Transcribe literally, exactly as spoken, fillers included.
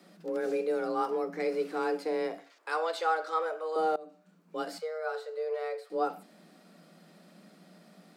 We're going to be doing a lot more crazy content. I want y'all to comment below what cereal I should do next, what